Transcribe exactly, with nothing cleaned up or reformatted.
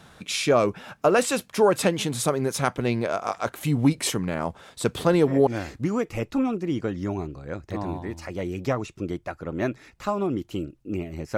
show. Uh, let's just draw attention to something that's happening a, a few weeks from now. So plenty of war. 네, 네. 미국의 대통령들이 이걸 이용한 거예요. 대통령들이 어. 자기가 얘기하고 싶은 게 있다 그러면 타운홀 미팅에서